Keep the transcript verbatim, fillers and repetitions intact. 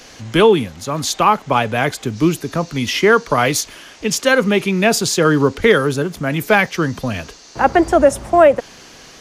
billions on stock buybacks to boost the company's share price instead of making necessary repairs at its manufacturing plant. Up until this point,